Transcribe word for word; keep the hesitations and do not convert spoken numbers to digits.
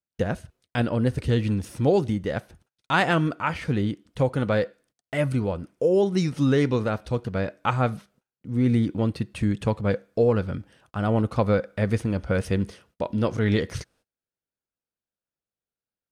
death, and on this occasion, small d death, I am actually talking about everyone. All these labels that I've talked about, I have really wanted to talk about all of them, and I want to cover every single person, but not really ex-